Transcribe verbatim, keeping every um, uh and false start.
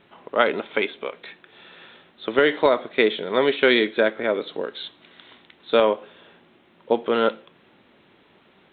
right in the Facebook. So very cool application, and let me show you exactly how this works. So open it,